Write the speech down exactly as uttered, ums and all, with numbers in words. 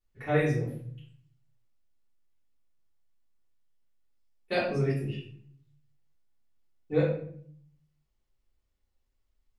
Kaiser. Ja, das ist richtig. Ja.